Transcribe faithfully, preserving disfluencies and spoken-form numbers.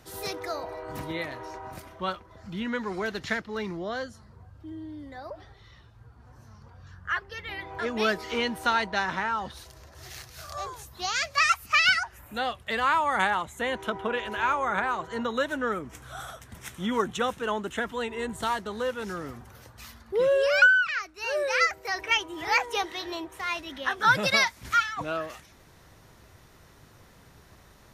Sickle. Yes. But do you remember where the trampoline was? No. I'm gonna. It was inside the house. In Santa's house? No, in our house. Santa put it in our house, in the living room. You were jumping on the trampoline inside the living room. Yeah, then that's so crazy. You're jumping inside again. I'm going to get it. Ow. No.